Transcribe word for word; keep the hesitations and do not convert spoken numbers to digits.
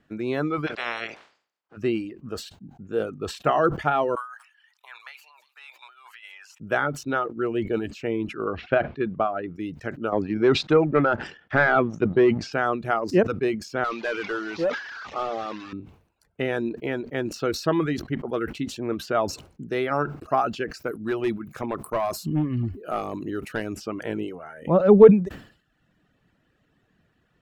At the end of the day, the the the, the star power in making big movies, that's not really going to change or affected by the technology. They're still going to have the big sound houses, yep. the big sound editors. Yep. Um, And, and and so some of these people that are teaching themselves, they aren't projects that really would come across mm. um, your transom anyway. Well, it wouldn't.